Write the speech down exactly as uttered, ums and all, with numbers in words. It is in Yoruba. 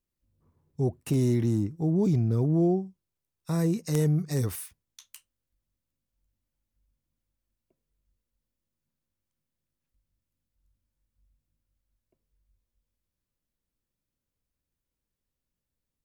Òkèèrè owó ìnáwó I M F